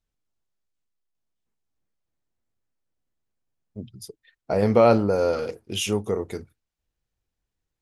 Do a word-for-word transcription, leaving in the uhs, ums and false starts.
ايام بقى ال- الجوكر وكده.